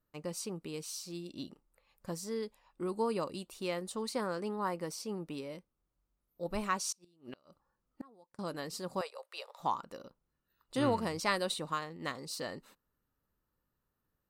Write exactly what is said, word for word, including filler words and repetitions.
一个性别吸引，可是如果有一天出现了另外一个性别，我被他吸引了，那我可能是会有变化的，就是我可能现在都喜欢男生、嗯、